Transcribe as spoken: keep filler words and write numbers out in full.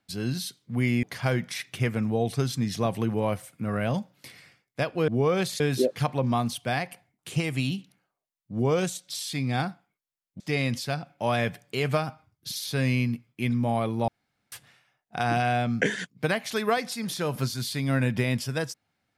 with coach Kevin Walters and his lovely wife, Narelle. That was worse yep. a couple of months back. Kevy, worst singer, dancer I have ever seen in my life. Um, but actually rates himself as a singer and a dancer. That's